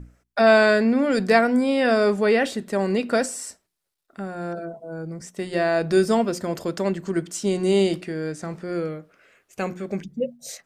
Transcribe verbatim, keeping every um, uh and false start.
Euh, nous, le dernier euh, voyage, c'était en Écosse. Euh, donc c'était il y a deux ans parce qu'entre-temps, du coup, le petit est né et que c'est un peu, euh, c'était un peu compliqué.